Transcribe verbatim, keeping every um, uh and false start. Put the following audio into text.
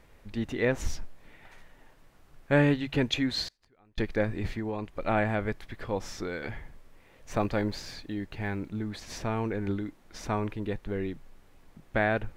D T S. Uh, you can choose to uncheck that if you want, but I have it because uh, sometimes you can lose the sound, and the lo sound can get very bad